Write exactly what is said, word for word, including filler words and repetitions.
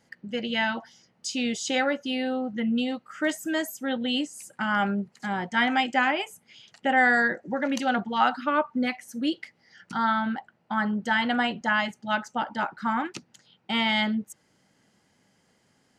video to share with you the new Christmas release um, uh, Dynamite dies that are, we're going to be doing a blog hop next week um, on dynamite dies blogspot dot com. And